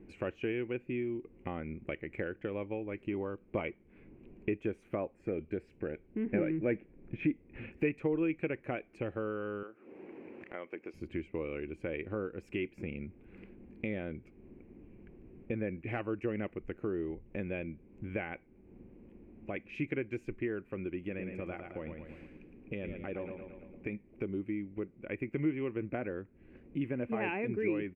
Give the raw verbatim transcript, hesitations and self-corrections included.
frustrated with you on like a character level like you were, but it just felt so disparate. Mm-hmm. And, like, like she, they totally could have cut to her. I don't think this is too spoilery to say her escape scene, and and then have her join up with the crew, and then that, like, she could have disappeared from the beginning until that, that point. point. And yeah, I don't, I don't think the movie would. I think the movie would have been better, even if yeah, I, I enjoyed